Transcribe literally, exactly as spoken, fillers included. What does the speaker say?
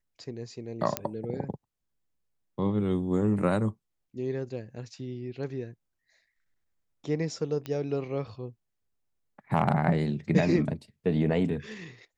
se nacionalizó en Oh, Noruega. oh, pero el weón raro. Y mira otra, así rápida. ¿Quiénes son los Diablos Rojos? Ah, el gran Manchester United.